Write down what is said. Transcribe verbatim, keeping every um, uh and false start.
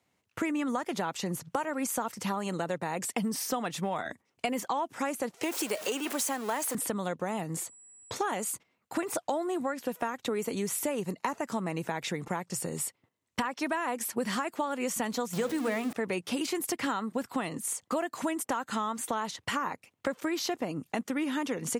premium luggage options, buttery soft Italian leather bags, and so much more. And is all priced at fifty to eighty percent less than similar brands. Plus, Quince only works with factories that use safe and ethical manufacturing practices. Pack your bags with high-quality essentials you'll be wearing for vacations to come with Quince. Go to quince.com slash pack for free shipping and three hundred sixty